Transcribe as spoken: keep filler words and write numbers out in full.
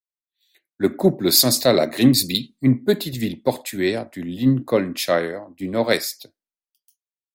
Le couple s'installe à Grimsby, une petite ville portuaire du Lincolnshire du Nord-Est.